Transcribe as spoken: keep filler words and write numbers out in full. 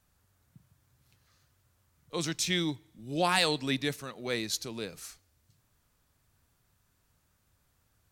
Those are two wildly different ways to live.